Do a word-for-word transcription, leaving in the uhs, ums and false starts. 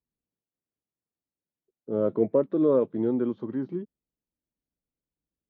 Ah, comparto la opinión del oso grizzly.